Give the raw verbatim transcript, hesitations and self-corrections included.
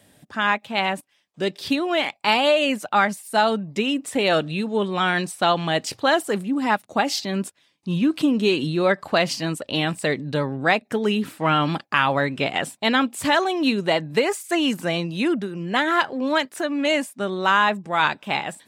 podcast. The Q and A's are so detailed. You will learn so much. Plus, if you have questions, you can get your questions answered directly from our guests. And I'm telling you that this season, you do not want to miss the live broadcast.